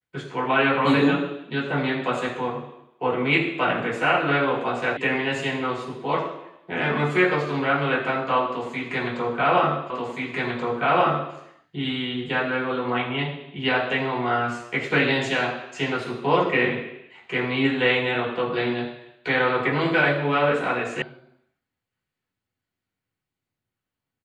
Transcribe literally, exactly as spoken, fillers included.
Pues por varios ¿Y roles, yo tú? yo también pasé por por mid para empezar, luego pasé a terminé siendo support, eh, me fui acostumbrando de tanto autofill que me tocaba autofill que me tocaba, y ya luego lo maineé, y ya tengo más experiencia siendo support que que mid laner o top laner, pero lo que nunca he jugado es A D C.